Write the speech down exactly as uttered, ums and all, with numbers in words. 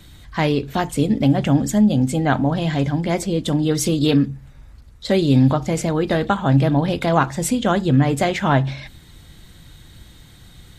係發展另一種新型戰略武器系統嘅一次重要試驗。雖然國際社會對北韓嘅武器計劃實施咗嚴厲制裁，